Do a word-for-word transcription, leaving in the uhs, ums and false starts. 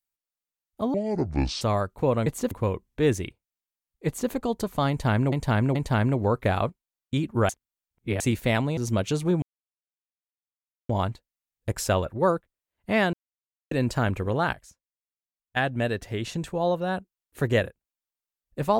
A lot of us are, quote, it's quote, busy. It's difficult to find time to time to time to work out, eat right, yeah, see family as much as we want, excel at work, and get in time to relax. Add meditation to all of that, forget it. If all